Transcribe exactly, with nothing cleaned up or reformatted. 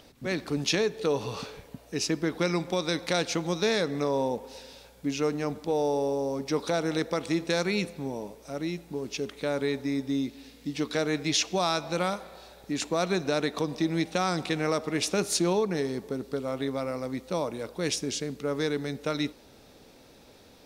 Beh, il concetto è sempre quello un po' del calcio moderno, bisogna un po' giocare le partite a ritmo, a ritmo cercare di, di, di giocare di squadra, di squadra e dare continuità anche nella prestazione per, per arrivare alla vittoria. Questo è sempre avere mentalità.